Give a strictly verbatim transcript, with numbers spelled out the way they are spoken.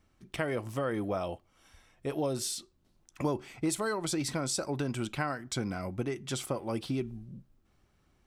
carry off very well. It was, well, it's very obviously he's kind of settled into his character now, but it just felt like he had